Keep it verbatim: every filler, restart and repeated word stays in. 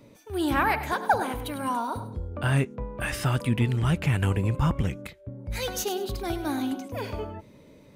We are a couple after all. I... I thought you didn't like handholding in public. I changed my mind.